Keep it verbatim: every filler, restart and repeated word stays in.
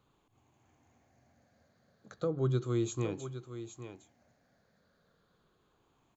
кто будет выяснять